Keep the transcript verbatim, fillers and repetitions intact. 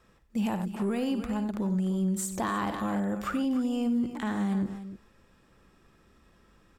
They have great brandable names that are premium and